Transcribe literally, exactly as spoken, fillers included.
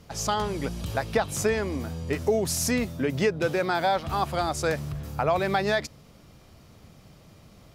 La sangle, la carte SIM et aussi le guide de démarrage en français. Alors les maniaques,